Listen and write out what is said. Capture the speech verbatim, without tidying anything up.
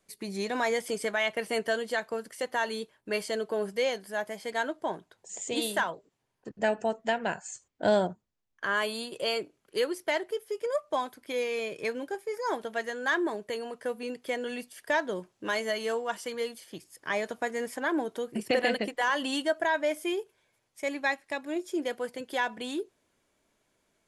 pediram, mas assim, você vai acrescentando de acordo que você tá ali mexendo com os dedos até chegar no ponto. E Sim, sal. dá o ponto da massa. Ah, Aí, é, eu espero que fique no ponto, que eu nunca fiz não, tô fazendo na mão. Tem uma que eu vi que é no liquidificador, mas aí eu achei meio difícil. Aí eu tô fazendo isso na mão, tô esperando que dá a liga pra ver se, se ele vai ficar bonitinho. Depois tem que abrir